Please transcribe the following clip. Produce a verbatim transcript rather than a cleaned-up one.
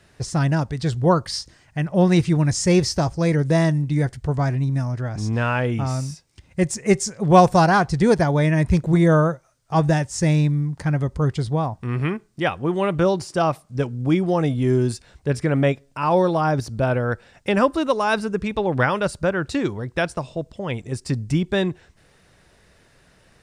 to sign up. It just works. And only if you want to save stuff later, then do you have to provide an email address. Nice. Um, it's, it's well thought out to do it that way. And I think we are of that same kind of approach as well. Mm-hmm. Yeah. We want to build stuff that we want to use that's going to make our lives better and hopefully the lives of the people around us better too. Right? That's the whole point, is to deepen